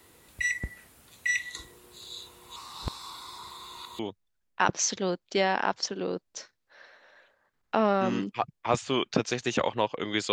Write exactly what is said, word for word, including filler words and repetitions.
So. Absolut, ja, absolut. Hm, Ähm, ha hast du tatsächlich auch noch irgendwie so